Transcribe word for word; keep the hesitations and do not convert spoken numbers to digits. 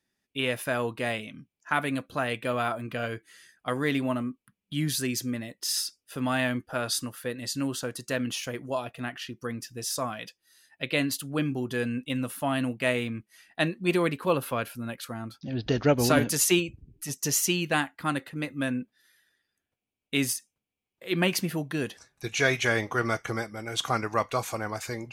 E F L game, having a player go out and go, I really want to use these minutes for my own personal fitness and also to demonstrate what I can actually bring to this side. Against Wimbledon in the final game, and we'd already qualified for the next round. It was dead rubber. So wasn't it? to see to, to see that kind of commitment is it makes me feel good. The J J and Grimmer commitment has kind of rubbed off on him. I think